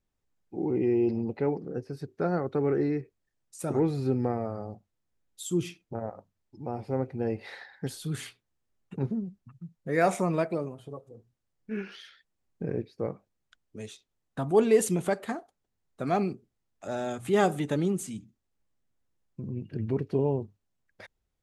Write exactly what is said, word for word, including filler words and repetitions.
والمكون الأساسي بتاعها يعتبر إيه؟ سمك. رز مع سوشي. مع مع سمك ني. السوشي. هي اصلا الاكله المشهوره بتاعتنا. ايش صح. ماشي. طب قول لي اسم فاكهه. تمام. آه فيها فيتامين سي. البرتقال.